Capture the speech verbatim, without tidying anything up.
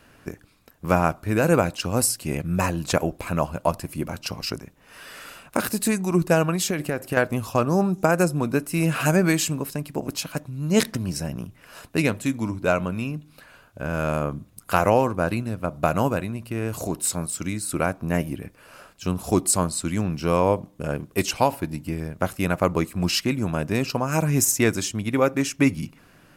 و پدر بچه هاست که ملجأ و پناه عاطفی بچه ها شده. وقتی توی گروه درمانی شرکت کردین خانم، بعد از مدتی همه بهش میگفتن که بابا چقدر نق میزنی. بگم توی گروه درمانی قرار بر اینه و بنا بر اینه که خودسانسوری صورت نگیره، چون خودسانسوری اونجا اجحاف دیگه. وقتی یه نفر با یک مشکلی اومده، شما هر حسی ازش میگیری باید بهش بگی.